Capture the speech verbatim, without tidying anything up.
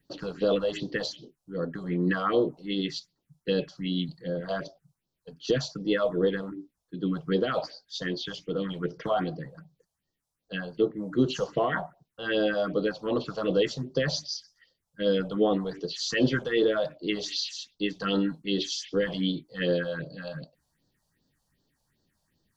the validation test we are doing now is that we uh, have adjusted the algorithm to do it without sensors, but only with climate data. Uh, it's looking good so far, uh, but that's one of the validation tests. Uh, the one with the sensor data is is done, is ready uh, uh,